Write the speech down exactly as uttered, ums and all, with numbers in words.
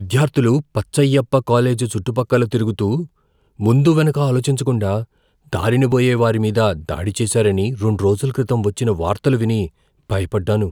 విద్యార్థులు పచ్చయ్యప్ప కాలేజీ చుట్టుపక్కల తిరుగుతూ, ముందూ వెనకా ఆలోచించకుండా దారిన పోయే వారి మీద దాడి చేశారని రెండ్రోజుల క్రితం వచ్చిన వార్తలు విని భయపడ్డాను.